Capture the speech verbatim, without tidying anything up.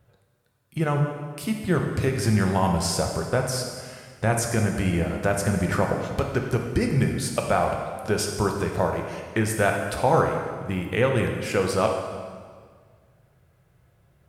you know, keep your pigs and your llamas separate. That's that's going to be uh, that's going to be trouble. But the, the big news about this birthday party is that Tari, the alien, shows up